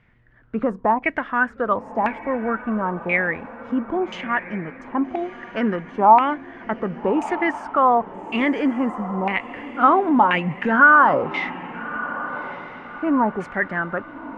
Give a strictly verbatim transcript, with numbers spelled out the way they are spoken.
Because back at the hospital, staff were working on Gary. He'd been shot in the temple, in the jaw, at the base of his skull, and in his neck. Oh my gosh! I didn't write this part down, but